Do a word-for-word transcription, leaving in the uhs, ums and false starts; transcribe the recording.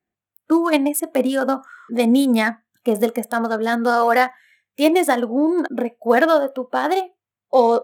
Tú en ese periodo de niña, que es del que estamos hablando ahora, ¿tienes algún recuerdo de tu padre? ¿O